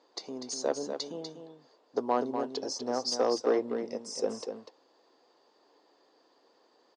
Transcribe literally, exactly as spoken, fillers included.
eighteen seventeen, the monument is now celebrating its centenary.